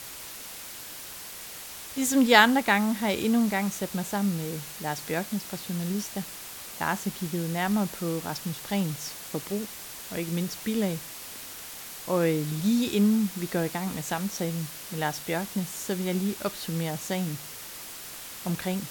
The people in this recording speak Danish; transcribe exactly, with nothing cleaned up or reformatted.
Ligesom de andre gange har jeg endnu en gang sat mig sammen med Lars Bjørknes fra Journalister. Lars har kigget nærmere på Rasmus Prehns forbrug og ikke mindst bilag. Og lige inden vi går i gang med samtalen med Lars Bjørknes, så vil jeg lige opsummere sagen omkring